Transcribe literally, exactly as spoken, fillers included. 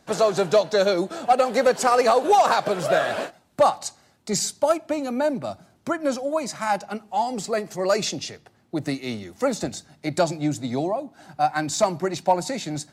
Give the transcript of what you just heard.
episodes of Doctor Who, I don't give a tally-ho what happens there. But, despite being a member, Britain has always had an arm's-length relationship with the E U. For instance, it doesn't use the euro, uh, and some British politicians